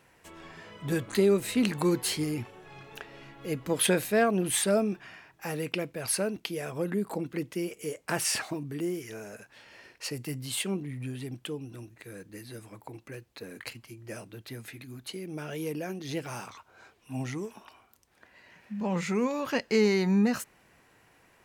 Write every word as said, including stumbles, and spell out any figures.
de Théophile Gautier. Et pour ce faire, nous sommes avec la personne qui a relu, complété et assemblé euh, cette édition du deuxième tome donc, euh, des œuvres complètes euh, critiques d'art de Théophile Gautier, Marie-Hélène Girard. Bonjour. Bonjour et merci.